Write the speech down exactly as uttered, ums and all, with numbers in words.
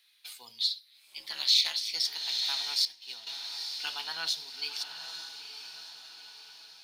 al fons, entre les xàrcies que tancaven el sequiol, remenant els mornells